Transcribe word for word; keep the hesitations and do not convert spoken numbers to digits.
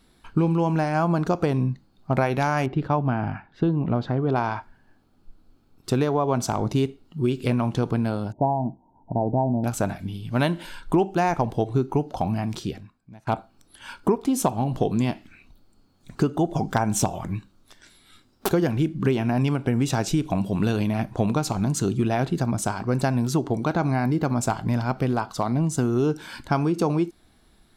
รวมๆแล้วมันก็เป็นรายได้ที่เข้ามาซึ่งเราใช้เวลาจะเรียกว่าวันเสาร์อาทิตย์ Weekend Entrepreneur สร้างรายได้ในลักษณะนี้เพราะนั้นกลุ่มแรกของผมคือกลุ่มของงานเขียนนะครับกลุ่มที่สองของผมเนี่ยคือกลุ่มของการสอนก็อย่างที่เรียนนะนี่มันเป็นวิชาชีพของผมเลยนะผมก็สอนหนังสืออยู่แล้วที่ธรรมศาสตร์วันจันทร์ถึงศุกร์ผมก็ทำงานที่ธรรมศาสตร์นี่แหละครับเป็นหลักสอนหนังสือทำวิจงวิ